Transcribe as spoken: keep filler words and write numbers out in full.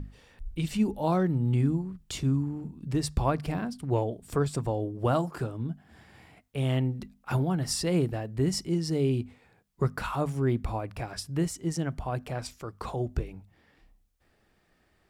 If you are new to this podcast, well, first of all, welcome. And I want to say that this is a recovery podcast. This isn't a podcast for coping.